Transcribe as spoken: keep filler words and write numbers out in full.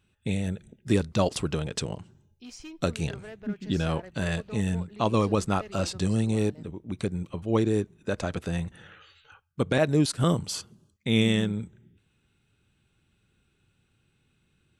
and the adults were doing it to him again, you know, and, and although it was not us doing it, we couldn't avoid it, that type of thing. But bad news comes, and